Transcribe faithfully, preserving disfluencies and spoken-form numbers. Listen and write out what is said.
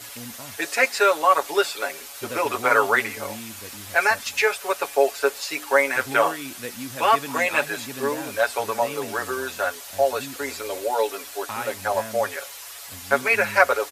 It takes a lot of listening to build a better radio, and that's just what the folks at Sea Crane have done. Bob Crane and his crew, nestled among the rivers and tallest trees in the world in Fortuna, California, have made a habit of